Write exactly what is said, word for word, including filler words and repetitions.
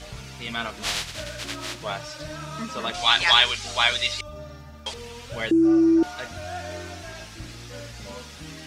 the amount of quest. Mm-hmm. So like, why yeah. why would why would these people where